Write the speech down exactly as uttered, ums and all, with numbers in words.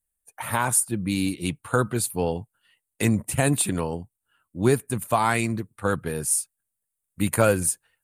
has to be a purposeful, intentional, with defined purpose, because